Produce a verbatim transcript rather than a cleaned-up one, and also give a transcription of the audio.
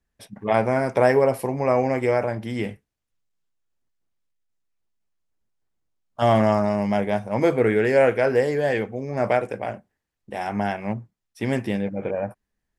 Plata, traigo la Fórmula Uno aquí a Barranquilla. No, no, no, no me alcanza. Hombre, pero yo le digo al alcalde, hey, vea, yo pongo una parte, pa. Ya, mano. ¿Sí me entiendes, para atrás?